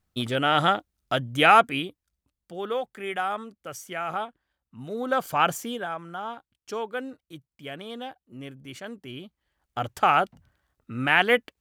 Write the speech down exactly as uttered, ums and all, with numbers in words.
जनाः अद्यापि पोलोक्रीडां तस्याः मूलफ़ार्सीनाम्ना चोगन् इत्यनेन निर्दिशन्ति, अर्थात् म्यालेट्।